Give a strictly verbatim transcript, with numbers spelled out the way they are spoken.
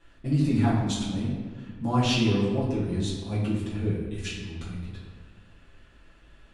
Anything happens to me, my share of what there is, I give to her if she will take it.